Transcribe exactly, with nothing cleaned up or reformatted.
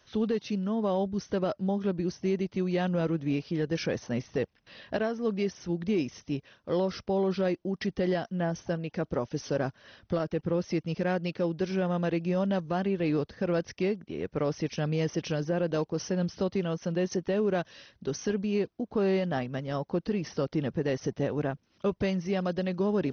Sudeći, nova obustava mogla bi uslijediti u januaru dvije hiljade šesnaeste. Razlog je svugdje isti, loš položaj učitelja, nastavnika, profesora. Plate prosvjetnih radnika u državama regiona variraju od Hrvatske, gdje je prosječna mjesečna zarada oko sedamsto osamdeset eura, do Srbije, u kojoj je najmanja oko tristo pedeset eura. O penzijama da ne govorimo,